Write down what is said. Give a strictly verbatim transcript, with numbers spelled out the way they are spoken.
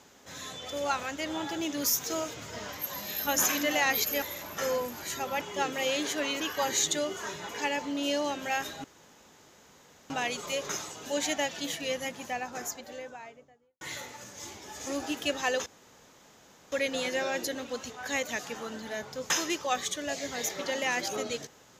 তো আমাদের মতনই দুস্থ হসপিটালে আসলে তো সবার তো আমরা এই শরীরই কষ্ট খারাপ নিয়েও আমরা বাড়িতে বসে থাকি, শুয়ে থাকি। তারা হসপিটালের বাইরে তাদের রোগীকে ভালো করে নিয়ে যাওয়ার জন্য প্রতীক্ষায় থাকে বন্ধুরা। তো খুবই কষ্ট লাগে হসপিটালে আসলে দেখ